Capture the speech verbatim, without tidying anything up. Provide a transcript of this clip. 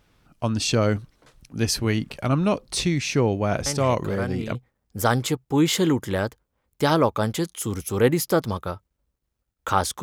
on the show this week, and I'm not too sure where to start really. जांचे पयशे लुटल्यात त्या लोकांचे चुरचुरे दिसतात म्हाका. खास